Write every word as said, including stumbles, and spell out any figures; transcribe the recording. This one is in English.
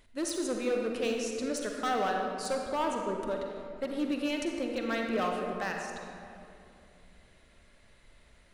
This was a view of the case, to Mister Carlyle, so plausibly put that he began to think it might be all for the best.